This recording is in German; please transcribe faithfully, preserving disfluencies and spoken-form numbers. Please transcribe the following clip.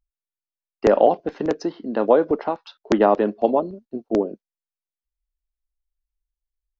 Der Ort befindet sich in der Woiwodschaft Kujawien-Pommern in Polen.